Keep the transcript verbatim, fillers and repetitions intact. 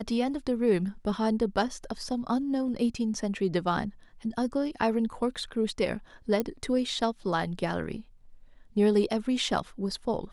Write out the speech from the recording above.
At the end of the room, behind the bust of some unknown eighteenth century divine, an ugly iron corkscrew stair led to a shelf-lined gallery. Nearly every shelf was full.